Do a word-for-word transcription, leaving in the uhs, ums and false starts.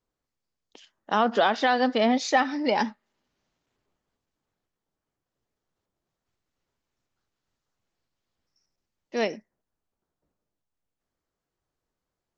然后主要是要跟别人商量。对，